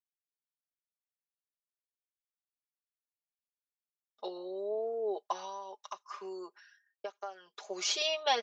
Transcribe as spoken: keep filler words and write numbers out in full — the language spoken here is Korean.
어. 아 아 그 약간 도심에